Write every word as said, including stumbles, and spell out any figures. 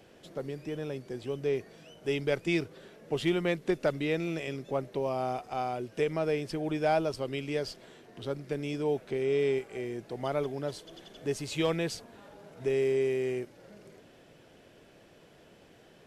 También tienen la intención de, de invertir. Posiblemente también en cuanto a, al tema de inseguridad, las familias pues han tenido que eh, tomar algunas decisiones de